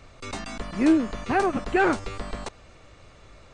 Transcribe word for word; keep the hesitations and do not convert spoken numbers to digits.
You son of a gun!